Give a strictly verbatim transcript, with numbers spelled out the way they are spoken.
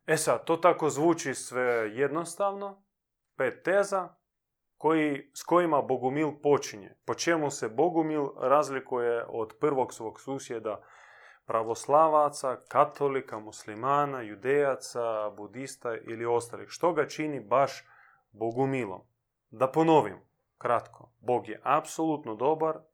E sad, to tako zvuči sve jednostavno, pet teza koji, s kojima Bogumil počinje. Po čemu se Bogumil razlikuje od prvog svog susjeda pravoslavaca, katolika, muslimana, judejaca, budista ili ostalih. Što ga čini baš Bogumilom? Da ponovim, kratko. Bog je apsolutno dobar,